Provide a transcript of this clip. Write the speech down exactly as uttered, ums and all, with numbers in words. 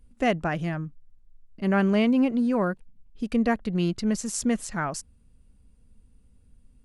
fed by him, and on landing at New York, he conducted me to Missus Smith's house.